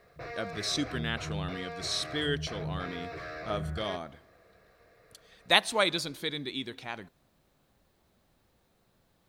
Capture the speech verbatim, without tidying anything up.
of the supernatural army, of the spiritual army of God. That's why he doesn't fit into either category.